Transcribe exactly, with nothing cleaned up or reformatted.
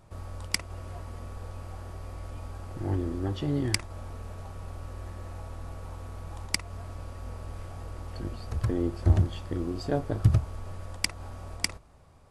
Вводим значение. То есть три целых четыре десятых.